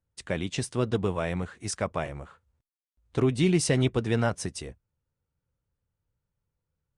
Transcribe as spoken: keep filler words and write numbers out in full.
количество добываемых ископаемых. Трудились они по двенадцати